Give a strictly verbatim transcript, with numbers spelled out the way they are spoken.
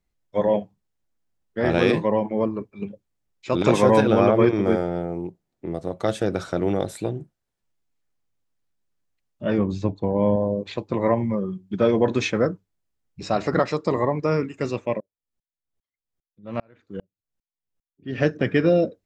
غرام. جاي على بقول ايه؟ الغرام ولا ولا- شط لا، شاطئ الغرام ولا بيض الغرام بيض. آه، ما توقعش هيدخلونا اصلا. ايوه بالظبط، هو شط الغرام بدايه برضه الشباب. بس على فكره شط الغرام ده ليه كذا فرع اللي انا عرفته يعني. في حته كده